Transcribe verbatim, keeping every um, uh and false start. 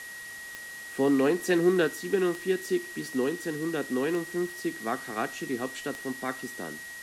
Von neunzehnhundertsiebenundvierzig bis neunzehnhundertneunundfünfzig war Karatschi die Hauptstadt von Pakistan.